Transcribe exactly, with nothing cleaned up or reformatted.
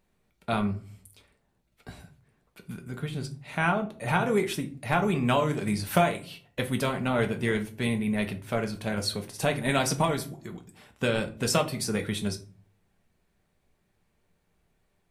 Um, the question is, how how do we actually how do we know that these are fake if we don't know that there have been any naked photos of Taylor Swift taken? And I suppose the the subtext of that question is,